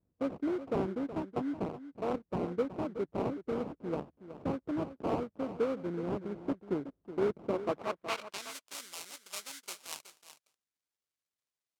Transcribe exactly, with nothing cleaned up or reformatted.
उसने चांदी का पंखा और तांबे का दिपाल पेश किया। सल्तनत काल के दो बुनियादी सिक्के एक सौ पचहत्तर